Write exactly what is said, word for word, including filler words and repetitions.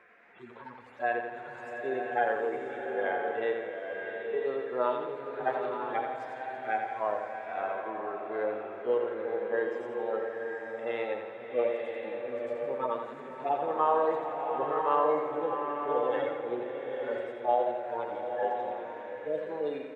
that is entirely yeah. it. It was um, actually that part. Uh, we were we were building it very similar, and but talking about it, talking about it, all the twenty definitely.